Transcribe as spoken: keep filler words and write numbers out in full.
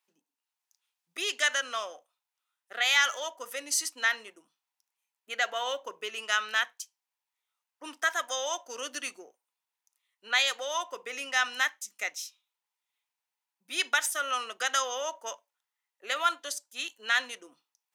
bi gadanowo Real o ko Vinicius nanni ɗum ɗiɗaɓo o ko Bellingham natti ɗum tataɓo o ko Rodrigo nayeɓo o ko Bellingham natti kadi bi Barcelona gadawo o ko Lewandowski nanni ɗum